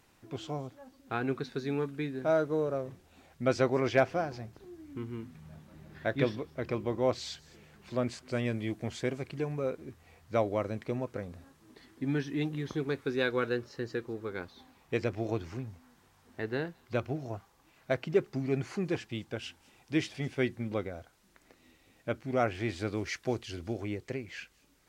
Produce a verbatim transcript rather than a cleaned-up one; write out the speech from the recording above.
Poçode. Ah, nunca se fazia uma bebida? Ah, agora. Mas agora já fazem. Uhum. Aquele, aquele bagaço, fulano se tem ali o conserva, aquilo é uma... dá o aguardente que é uma prenda. E, mas, e o senhor como é que fazia aguardente sem ser com o bagaço? É da burra de vinho. É da? Da burra. Aquilo é pura, no fundo das pipas, deste vinho feito no lagar. A pura às vezes a dois potes de burra e a três.